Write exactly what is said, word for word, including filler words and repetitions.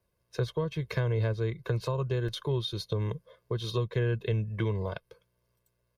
Sequatchie County has a consolidated school system which is located in Dunlap.